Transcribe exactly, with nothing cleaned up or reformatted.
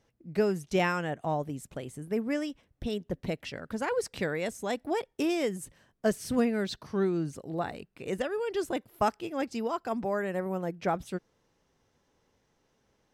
goes down at all these places. They really paint the picture. Because I was curious, like, what is a swingers cruise like? Is everyone just like fucking? Like, do you walk on board and everyone like drops their